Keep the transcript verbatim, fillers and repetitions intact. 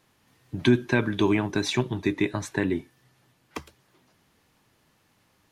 Deux tables d'orientation ont été installées.